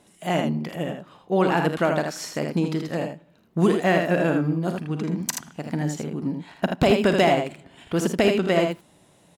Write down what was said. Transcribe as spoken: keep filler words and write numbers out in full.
and uh, all other products that needed a, wood, uh, um, not wooden, how can I say wooden, a paper bag. It was a paper bag